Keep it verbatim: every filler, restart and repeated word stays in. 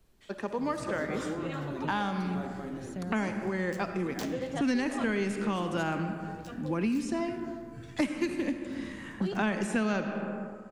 A couple more stories. Um, all right, where, oh, here we go. So the next story is called, um, What Do You Say? All right, so, uh,